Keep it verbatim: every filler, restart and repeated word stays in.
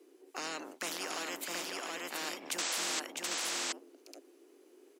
पहली औरत है जो जो